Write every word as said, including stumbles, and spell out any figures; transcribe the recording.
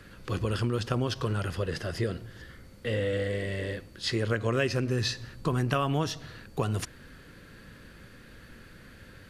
Pues por ejemplo estamos con la reforestación. Eh, si recordáis, antes comentábamos cuando